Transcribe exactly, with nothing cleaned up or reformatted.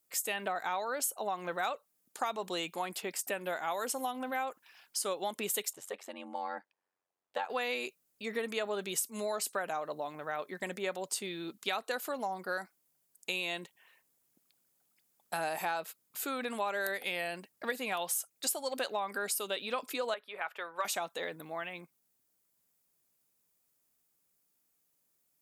extend our hours along the route, probably going to extend our hours along the route, so it won't be six to six anymore. That way, you're going to be able to be more spread out along the route. You're going to be able to be out there for longer and uh, have food and water and everything else just a little bit longer so that you don't feel like you have to rush out there in the morning.